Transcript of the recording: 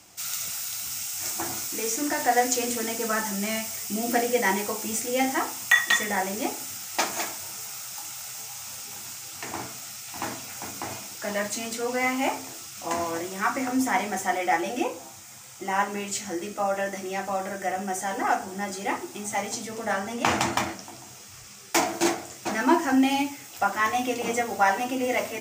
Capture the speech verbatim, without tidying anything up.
लहसुन का colour change होने के बाद हमने मूंगफली के दाने को पीस लिया था, इसे डालेंगे। कलर चेंज हो गया है और यहाँ पे हम सारे मसाले डालेंगे। लाल मिर्च, हल्दी पाउडर, धनिया पाउडर, गरम मसाला और भुना जीरा, इन सारी चीज़ों को डाल देंगे। नमक हमने पकाने के लिए, जब उबालने के लिए रखे